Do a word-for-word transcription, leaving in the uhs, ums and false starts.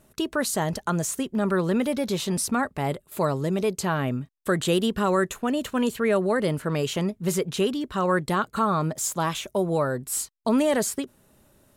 fifty percent on the Sleep Number limited edition smart bed for a limited time. For J D Power twenty twenty-three award information, visit j d power dot com slash awards. Only at a Sleep